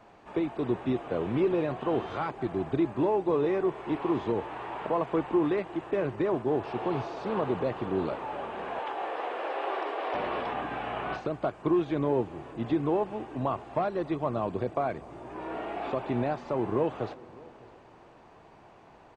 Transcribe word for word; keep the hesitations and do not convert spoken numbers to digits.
Peito do Pita. O Miller entrou rápido, driblou o goleiro e cruzou. A bola foi para o Lê, que perdeu o gol, chutou em cima do Beck Lula. Santa Cruz de novo. E de novo uma falha de Ronaldo, repare. Só que nessa o Rojas